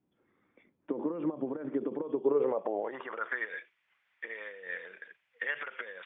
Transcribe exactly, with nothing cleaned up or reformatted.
Το κρούσμα που βρέθηκε, το πρώτο κρούσμα που είχε βρεθεί, ε, έπρεπε